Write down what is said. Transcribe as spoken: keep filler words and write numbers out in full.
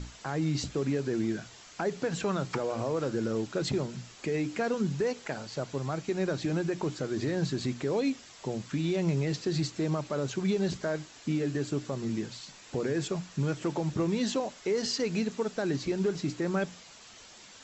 hay historias de vida. Hay personas trabajadoras de la educación que dedicaron décadas a formar generaciones de costarricenses y que hoy confían en este sistema para su bienestar y el de sus familias. Por eso, nuestro compromiso es seguir fortaleciendo el sistema de